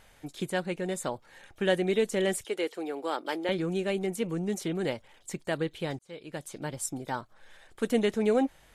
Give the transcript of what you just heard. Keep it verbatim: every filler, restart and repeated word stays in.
기자회견에서 블라디미르 젤렌스키 대통령과 만날 용의가 있는지 묻는 질문에 즉답을 피한 채 이같이 말했습니다. 푸틴 대통령은